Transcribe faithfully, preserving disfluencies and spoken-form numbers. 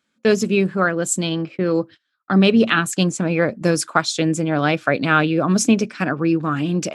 those of you who are listening who are maybe asking some of your those questions in your life right now, you almost need to kind of rewind